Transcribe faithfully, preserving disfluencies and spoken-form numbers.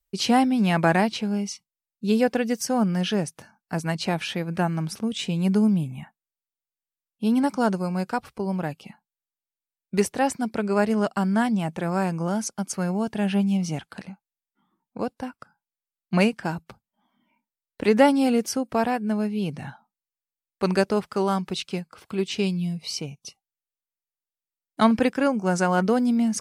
Плечами, не оборачиваясь, ее традиционный жест, означавший в данном случае недоумение. Я не накладываю мейкап в полумраке. Бесстрастно проговорила она, не отрывая глаз от своего отражения в зеркале. Вот так. Мейкап. Придание лицу парадного вида. Подготовка лампочки к включению в сеть. Он прикрыл глаза ладонями,